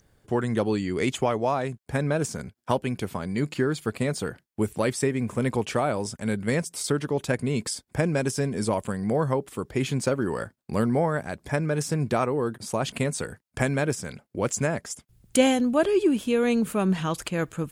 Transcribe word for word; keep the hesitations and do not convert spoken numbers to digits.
Supporting W H Y Y, Penn Medicine, helping to find new cures for cancer. With life-saving clinical trials and advanced surgical techniques, Penn Medicine is offering more hope for patients everywhere. Learn more at penn medicine dot org slash cancer. Penn Medicine, what's next? Dan, what are you hearing from healthcare providers